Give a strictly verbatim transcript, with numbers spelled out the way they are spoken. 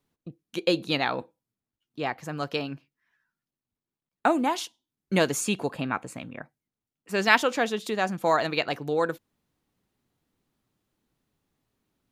you know, yeah, because I'm looking. Oh, Nash. No, the sequel came out the same year. So it's National Treasures two thousand four, and then we get like Lord of